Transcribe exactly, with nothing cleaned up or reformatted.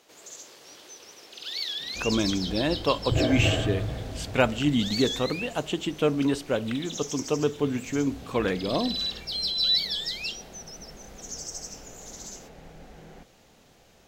komendę, to oczywiście sprawdzili dwie torby, a trzeciej torby nie sprawdzili, bo tą torbę podrzuciłem kolegom.